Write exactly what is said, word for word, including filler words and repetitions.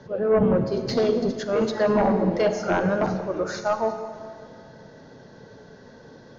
Abagore bo mu gice gicunzwemo umutekano no kurushaho